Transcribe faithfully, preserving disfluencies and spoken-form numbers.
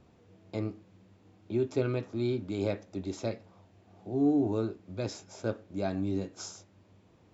and ultimately they have to decide who will best serve their needs